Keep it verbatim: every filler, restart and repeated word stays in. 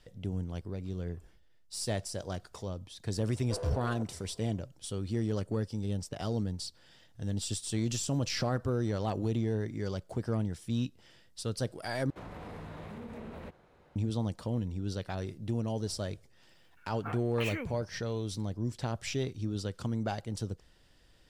doing like regular sets at like clubs, because everything is primed for stand-up. So here you're like working against the elements, and then it's just, so you're just so much sharper, you're a lot wittier, you're like quicker on your feet. So it's like, I, he was on like Conan, he was like out doing all this like outdoor like park shows and like rooftop shit. He was like coming back into the